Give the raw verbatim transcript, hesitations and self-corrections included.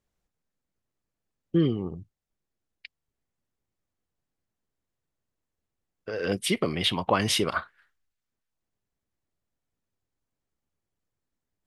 嗯，呃，基本没什么关系吧。